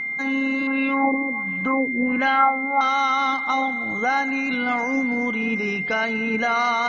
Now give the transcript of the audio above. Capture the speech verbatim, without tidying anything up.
يرد إلى أرذل العمر لكي لا